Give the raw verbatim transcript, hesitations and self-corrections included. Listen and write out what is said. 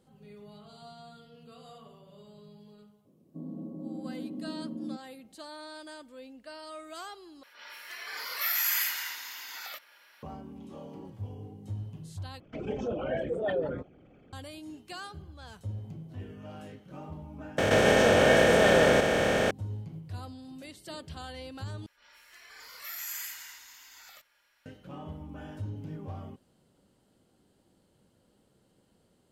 Wake up, night time, and drink a rum. Stuck running gum. Here I come. Come, Mister Tallyman. Come and you want.